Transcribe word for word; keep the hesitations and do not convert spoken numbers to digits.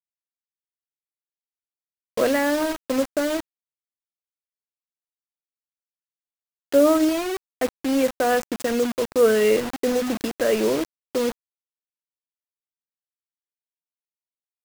Hola, ¿cómo estás? ¿Todo bien? Aquí estaba escuchando un poco de, de musiquita y vos. ¿Cómo